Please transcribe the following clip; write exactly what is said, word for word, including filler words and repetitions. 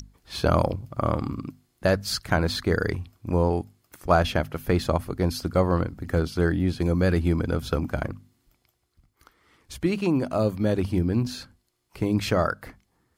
So um, that's kind of scary. Will Flash have to face off against the government because they're using a metahuman of some kind? Speaking of metahumans, King Shark.